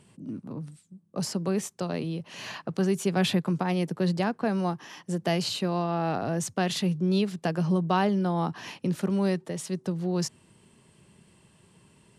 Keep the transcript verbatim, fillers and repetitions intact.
особисто і позиції вашої компанії також дякуємо за те, що з перших днів так глобально інформуєте світову